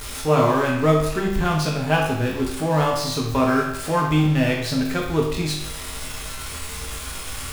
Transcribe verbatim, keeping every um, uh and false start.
flour and rub three pounds and a half of it with four ounces of butter, four beaten eggs, and a couple of teaspoons